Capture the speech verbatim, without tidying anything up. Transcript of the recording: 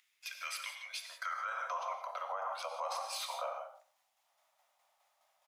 Доступность никогда не должна подрывать безопасность суда.